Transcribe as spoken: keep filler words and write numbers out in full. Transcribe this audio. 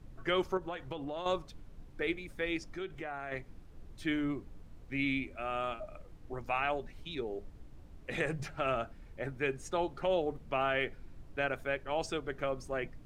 go from like beloved babyface good guy to the uh, reviled heel, and uh, and then Stone Cold by that effect also becomes like